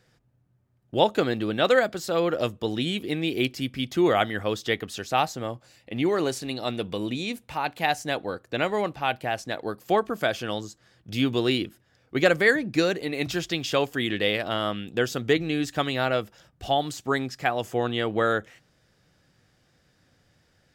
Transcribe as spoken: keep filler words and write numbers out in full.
Welcome into another episode of Believe in the A T P Tour. I'm your host, Jacob Sersasimo, and you are listening on the Believe Podcast Network, the number one podcast network for professionals. Do you believe? We got a very good and interesting show for you today. Um, there's some big news coming out of Palm Springs, California, where